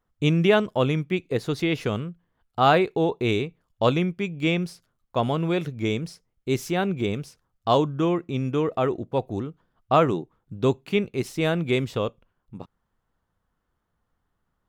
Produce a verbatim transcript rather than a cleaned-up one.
Indian Olympic association (আই অ' এ) Olympic games, Commonwealth games, Asian games (outdoor, indoor আৰু উপকূল) আৰু দক্ষিণ এছিয়ান গেমছত